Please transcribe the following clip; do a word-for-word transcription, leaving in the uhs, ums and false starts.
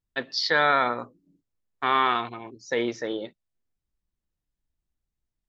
अच्छा। हाँ हाँ, सही सही है।